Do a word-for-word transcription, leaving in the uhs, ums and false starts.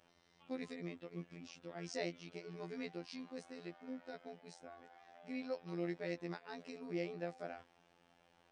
con riferimento implicito ai seggi che il Movimento cinque Stelle punta a conquistare. Grillo non lo ripete, ma anche lui è in da farà.